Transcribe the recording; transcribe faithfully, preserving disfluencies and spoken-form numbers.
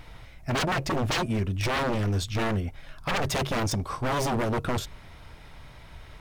And I'd like to invite you to join me on this journey. I'm going to take you on some crazy roller coaster